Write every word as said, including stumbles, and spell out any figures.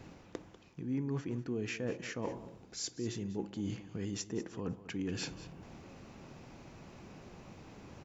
We moved into a shared shop space in Boat Quay, where he stayed for three years.